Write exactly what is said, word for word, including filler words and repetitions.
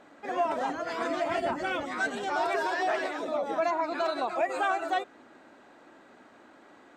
बड़ा